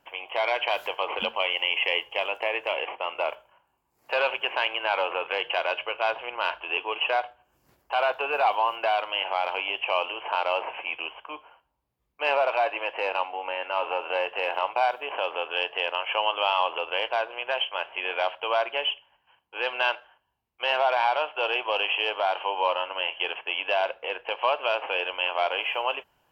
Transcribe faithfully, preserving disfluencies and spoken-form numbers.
Kara حد فاصله پایینه شهید کلانتری تا استاندارد. ترافیک سنگین در آزادراه کرج به قزوین محدوده گلشهر. تردد روان در محورهای چالوس، هراز، فیروزکو، محور قدیم تهران بومن، آزادراه تهران پردیس، آزادراه تهران شمال و آزادراه قزوین دشت مسیر رفت و برگشت. ضمناً محور هراز دارای بارش برف و باران و مه گرفتگی در ارتفاعات و سایر محورهای شمالی